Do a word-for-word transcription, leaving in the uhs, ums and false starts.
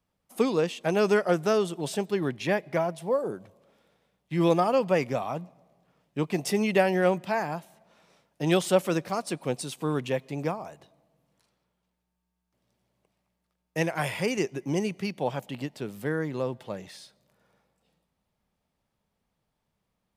Foolish, I know there are those that will simply reject God's word. You will not obey God. You'll continue down your own path, and you'll suffer the consequences for rejecting God. And I hate it that many people have to get to a very low place.